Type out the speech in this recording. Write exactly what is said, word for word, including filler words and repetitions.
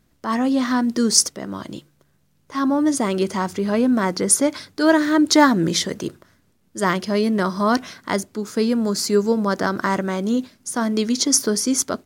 برای هم دوست بمانیم. تمام زنگ تفریح‌های مدرسه دور هم جمع می شدیم. زنگ‌های ناهار از بوفه موسیو و مادام ارمنی، ساندویچ سوسیس با